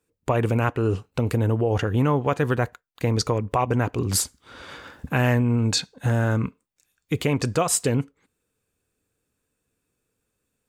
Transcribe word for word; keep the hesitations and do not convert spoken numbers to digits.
bite of an apple dunking in a water, you know, whatever that game is called, Bobbin' Apples. And um, it came to Dustin.